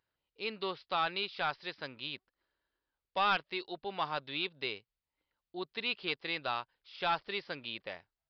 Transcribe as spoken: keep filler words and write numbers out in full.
हिंदुस्तानी शास्त्रीय संगीत भारती उपमहाद्वीप दे उत्तरी खेतरें दा शास्त्रीय संगीत ऐ।